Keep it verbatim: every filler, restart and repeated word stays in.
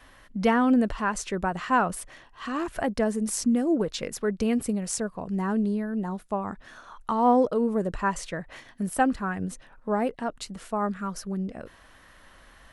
Down in the pasture by the house, half a dozen snow witches were dancing in a circle, now near, now far, all over the pasture, and sometimes right up to the farmhouse window.